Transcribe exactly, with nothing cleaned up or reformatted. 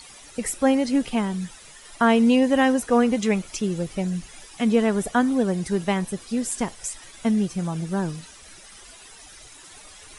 Explain it who can. I knew that I was going to drink tea with him, and yet I was unwilling to advance a few steps and meet him on the road.